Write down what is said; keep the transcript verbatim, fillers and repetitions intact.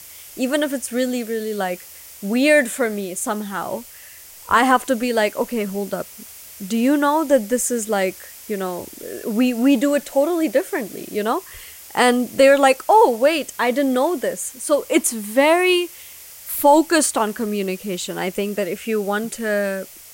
Even if it's really, really like weird for me somehow, I have to be like, okay, hold up. Do you know that this is like, you know, we, we do it totally differently, you know? And they're like, oh, wait, I didn't know this. So it's very focused on communication. I think that if you want to